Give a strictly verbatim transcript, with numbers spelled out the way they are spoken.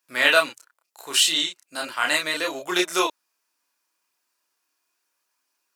Madam, ಖುಷಿ ನನ್ ಹಣೆ ಮೇಲೆ ಉಗುಳಿದ್ಲು.